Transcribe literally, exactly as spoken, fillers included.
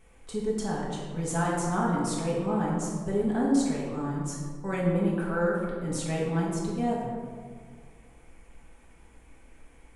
To the touch resides not in straight lines, but in unstraight lines, or in many curved and straight lines together.